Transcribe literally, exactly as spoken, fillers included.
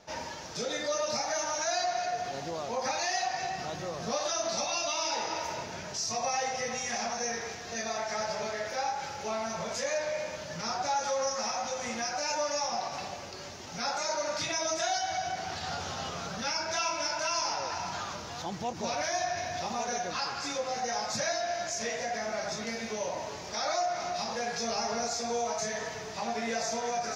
যদি কোনো থাকে আমাদের ওখানে রজব ধোয়া ভাই সবাইকে নিয়ে আমাদের এবার কাজ হবে একটা ওয়ানা হচ্ছে নাতা জোড়ন হাত দুটি নাতা জোড়ন নাতা জোড়ন কি নাম হচ্ছে নাতা নাতা সম্পর্ক মানে আমাদের আত্মীয়তা যে আছে সেইটাকে আমরা জুড়ে দিব কারণ আমাদের জোড়া ঘোড়া সব আছে আমাদের ইয়া সব আছে